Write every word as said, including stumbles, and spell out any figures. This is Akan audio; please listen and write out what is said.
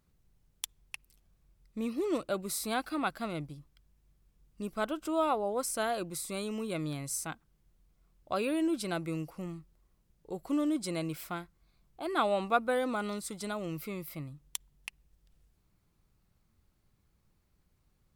Mihunu abusua kamakama bi. Nipa dodoɔ a wɔwɔ saa abusua yi mu yɛ mmiɛnsa. Ɔyere no gyina benkum, okunu no gyina nifa, ɛna wɔn babarima no nso gyina wɔn mfimfini.